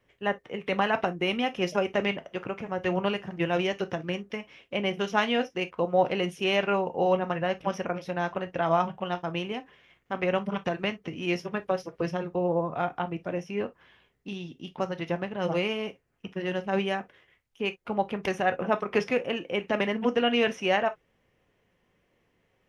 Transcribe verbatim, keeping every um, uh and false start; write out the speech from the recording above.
la- el tema de la pandemia, que eso ahí también yo creo que a más de uno le cambió la vida totalmente en estos años de cómo el encierro o la manera de cómo se relacionaba con el trabajo, con la familia, cambiaron brutalmente. Y eso me pasó pues algo a, a mí parecido. Y, y cuando yo ya me gradué, entonces yo no sabía que como que empezar, o sea, porque es que el, el- también el mood de la universidad era